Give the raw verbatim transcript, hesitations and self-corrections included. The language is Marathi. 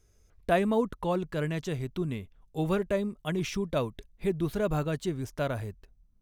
टाईमआऊट कॉल करण्याच्या हेतूने ओव्हरटाइम आणि शूटआउट हे दुसऱ्या भागाचे विस्तार आहेत.